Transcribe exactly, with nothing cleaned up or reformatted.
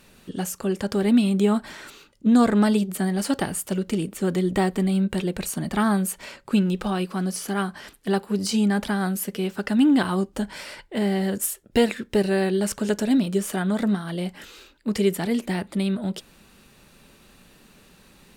l'ascoltatore medio normalizza nella sua testa l'utilizzo del dead name per le persone trans, quindi poi quando ci sarà la cugina trans che fa coming out, eh, per, per l'ascoltatore medio sarà normale utilizzare il dead name. Okay.